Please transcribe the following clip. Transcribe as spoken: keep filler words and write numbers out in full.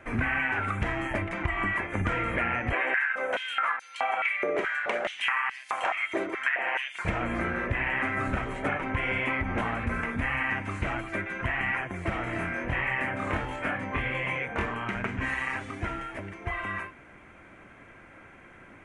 Math. Big bad math. Math sucks. Math sucks. The big one. Math sucks. Math sucks. Math sucks. The big one. Math.